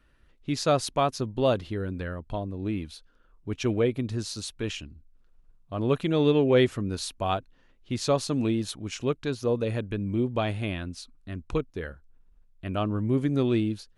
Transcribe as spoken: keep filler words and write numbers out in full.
He saw spots of blood here and there upon the leaves, which awakened his suspicion. On looking a little way from this spot, he saw some leaves which looked as though they had been moved by hands and put there, and on removing the leaves,